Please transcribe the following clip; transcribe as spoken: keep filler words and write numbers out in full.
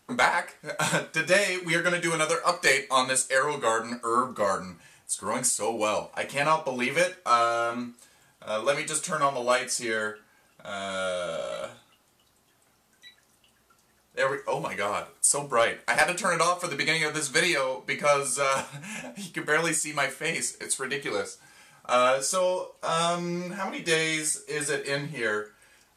I'm back. Uh, today we are going to do another update on this AeroGarden herb garden. It's growing so well. I cannot believe it. Um, uh, let me just turn on the lights here. Uh, there we. Oh my God, it's so bright. I had to turn it off for the beginning of this video because uh, you can barely see my face. It's ridiculous. Uh, so, um, how many days is it in here?